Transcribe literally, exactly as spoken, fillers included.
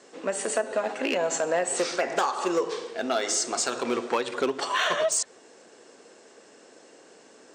Mas você sabe que é uma criança, né, seu pedófilo? É nóis. Marcelo Camelo pode porque eu não posso.